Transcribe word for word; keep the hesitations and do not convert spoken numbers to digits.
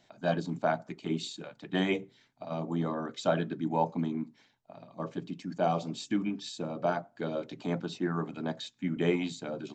That is in fact the case uh, today. Uh, we are excited to be welcoming uh, our fifty-two thousand students uh, back uh, to campus here over the next few days. Uh, there's